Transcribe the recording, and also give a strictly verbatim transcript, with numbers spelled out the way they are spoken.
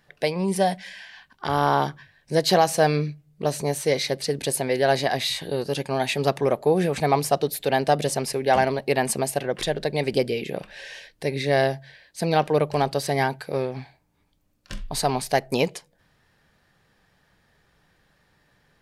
peníze a začala jsem vlastně si je šetřit, protože jsem věděla, že až to řeknu našem za půl roku, že už nemám statut studenta, protože jsem si udělala jenom jeden semestr dopředu, tak mě vyděděj, že jo. Takže jsem měla půl roku na to se nějak uh, osamostatnit.